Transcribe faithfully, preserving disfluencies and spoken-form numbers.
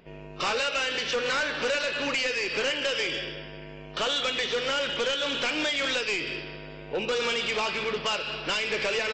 கலப என்று சொன்னால் பிறலக்கூடியது, பிறண்டது. கல்வ் என்று சொன்னால் பிறலும் தன்மையுள்ளது. ஒன்பது மணிக்கு வாக்கு கொடுப்பார், நான் இந்த கல்யாணம்